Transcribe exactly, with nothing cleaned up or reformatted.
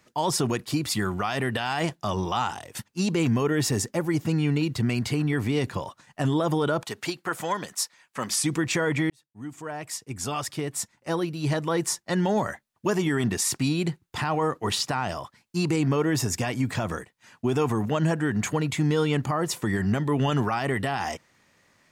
Also what keeps your ride or die alive. eBay Motors has everything you need to maintain your vehicle and level it up to peak performance. From superchargers, roof racks, exhaust kits, L E D headlights, and more. Whether you're into speed, power, or style, eBay Motors has got you covered. With over one hundred twenty-two million parts for your number one ride or die.